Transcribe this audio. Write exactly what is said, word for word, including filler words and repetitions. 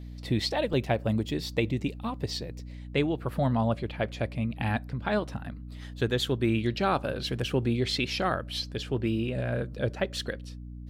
To statically typed languages, they do the opposite. They will perform all of your type checking at compile time. So this will be your Javas, or this will be your C Sharps. This will be a, a TypeScript.